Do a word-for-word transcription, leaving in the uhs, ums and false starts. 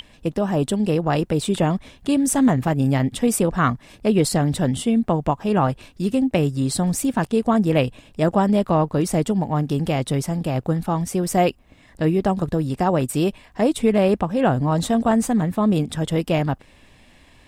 亦都係中紀委秘書長兼新聞發言人崔少鵬一月上旬宣布薄熙來已經被移送司法機關以嚟，有關呢一個舉世矚目案件嘅最新嘅官方消息。對於當局到而家為止喺處理薄熙來案相關新聞方面採取嘅密